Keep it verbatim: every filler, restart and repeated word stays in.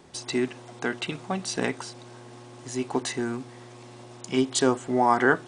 Substitute thirteen point six is equal to H of water